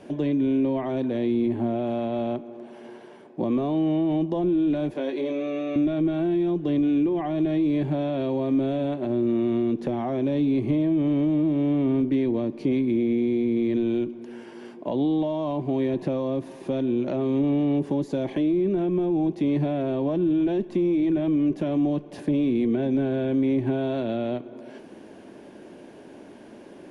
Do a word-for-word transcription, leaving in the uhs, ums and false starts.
يضل عليها ومن ضل فإنما يضل عليها وما أنت عليهم بوكيل الله يتوفى الأنفس حين موتها والتي لم تمت في منامها